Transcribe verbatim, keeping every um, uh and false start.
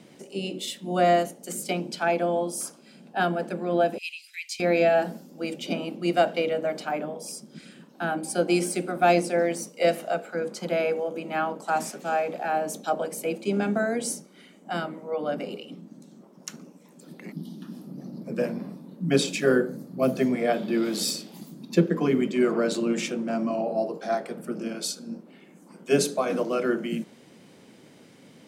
each with distinct titles. Um, with the rule of eighty criteria, we've changed, we've updated their titles. Um, so these supervisors, if approved today, will be now classified as public safety members, um, rule of eighty. Okay. And then, Mister Chair, one thing we had to do is typically we do a resolution memo, all the packet for this, and this by the letter would be